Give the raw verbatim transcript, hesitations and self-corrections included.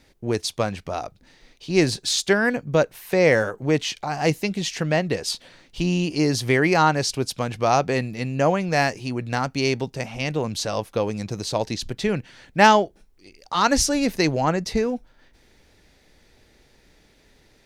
with SpongeBob. He is stern but fair, which I think is tremendous. He is very honest with SpongeBob, and in knowing that he would not be able to handle himself going into the Salty Spittoon. Now, honestly, if they wanted to,